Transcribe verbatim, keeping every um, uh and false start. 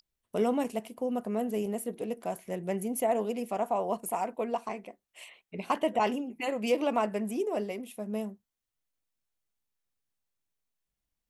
ولا هم يتلككوا هم كمان زي الناس اللي بتقول لك اصل البنزين سعره غلي فرفعوا اسعار كل حاجه؟ يعني حتى التعليم سعره بيغلى مع البنزين ولا ايه؟ مش فاهماهم.